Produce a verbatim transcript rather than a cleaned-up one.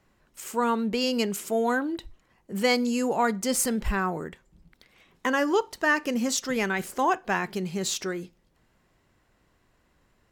from being informed, then you are disempowered. And I looked back in history and I thought back in history.